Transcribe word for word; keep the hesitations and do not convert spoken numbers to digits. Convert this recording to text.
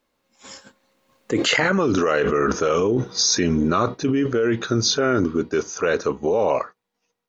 The camel-driver, though, seemed not to be very concerned with the threat of war.